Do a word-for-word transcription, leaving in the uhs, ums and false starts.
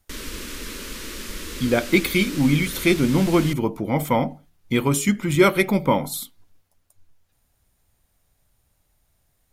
Il a écrit ou illustré de nombreux livres pour enfants et reçu plusieurs récompenses.